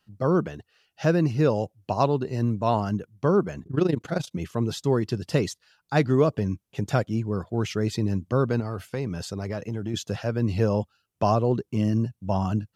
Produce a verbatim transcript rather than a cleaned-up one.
bourbon, Heaven Hill bottled in bond bourbon. It really impressed me from the story to the taste. I grew up in Kentucky where horse racing and bourbon are famous, and I got introduced to Heaven Hill bottled in bond